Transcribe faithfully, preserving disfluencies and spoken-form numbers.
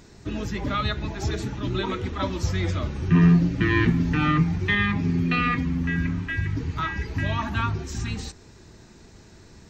musical e aconteceu esse problema aqui pra vocês, ó. A corda sem